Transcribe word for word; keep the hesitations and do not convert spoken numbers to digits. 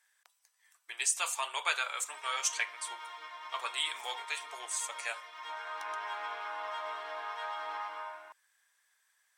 Minister fahren nur bei der Eröffnung neuer Strecken Zug, aber nie im morgendlichen Berufsverkehr.